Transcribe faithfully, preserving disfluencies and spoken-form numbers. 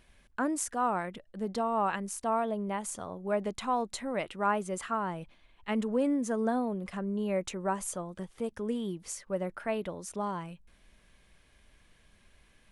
Unscarred, the daw and starling nestle where the tall turret rises high, and winds alone come near to rustle the thick leaves where their cradles lie.